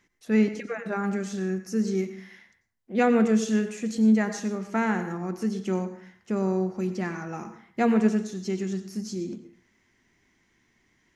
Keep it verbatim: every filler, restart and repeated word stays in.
所以基本上就是自己，要么就是去亲戚家吃个饭，然后自己就就回家了，要么就是直接就是自己